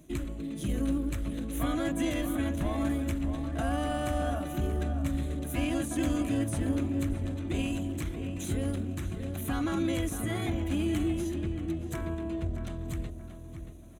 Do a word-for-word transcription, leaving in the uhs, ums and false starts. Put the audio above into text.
You from a different point of view. Feels too good to be true. Found my missing piece.